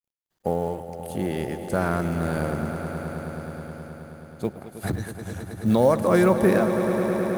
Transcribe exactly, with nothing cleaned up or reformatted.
Okay, dann äh, so. Nordeuropäer?